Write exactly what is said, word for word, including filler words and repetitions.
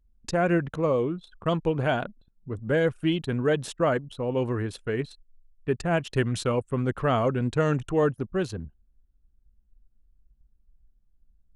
Tattered clothes, crumpled hat, with bare feet and red stripes all over his face, detached himself from the crowd and turned towards the prison.